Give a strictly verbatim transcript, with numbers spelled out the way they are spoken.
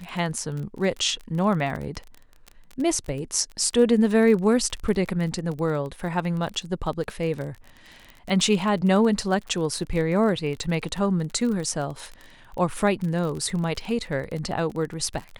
handsome, rich, nor married. Miss Bates stood in the very worst predicament in the world for having much of the public favour, and she had no intellectual superiority to make atonement to herself, or frighten those who might hate her into outward respect.